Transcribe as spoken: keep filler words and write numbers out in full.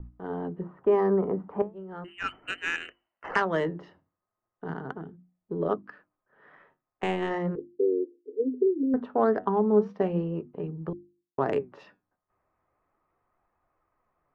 Uh, the skin is taking on a pallid uh, look, and more toward almost a, a blue white.